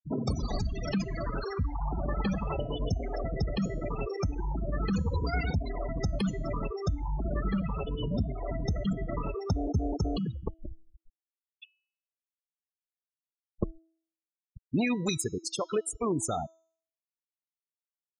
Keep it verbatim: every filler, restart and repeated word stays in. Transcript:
New Weetabix chocolate spoon size.